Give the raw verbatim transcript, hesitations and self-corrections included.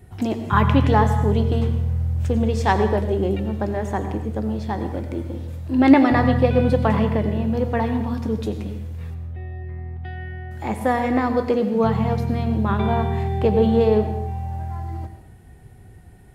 अपनी आठवीं क्लास पूरी की, फिर मेरी शादी कर दी गई। मैं पंद्रह साल की थी तब मेरी शादी कर दी गई। मैंने मना भी किया कि मुझे पढ़ाई करनी है, मेरी पढ़ाई में बहुत रुचि थी। ऐसा है ना, वो तेरी बुआ है, उसने मांगा कि भाई ये